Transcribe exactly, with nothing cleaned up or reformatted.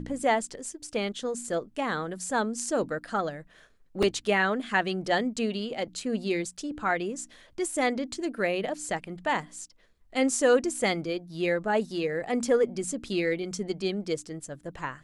possessed a substantial silk gown of some sober color, which gown, having done duty at two years' tea parties, descended to the grade of second best, and so descended year by year until it disappeared into the dim distance of the past.